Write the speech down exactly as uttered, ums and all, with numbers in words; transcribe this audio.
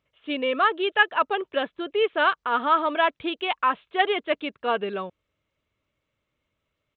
Cinema गीतक अपन प्रस्तुतिसँ अहाँ हमरा ठीके आश्चर्यचकित कऽ देलहुँ।